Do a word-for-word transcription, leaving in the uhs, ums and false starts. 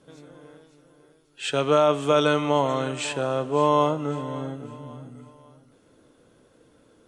شب اول ماه شبانه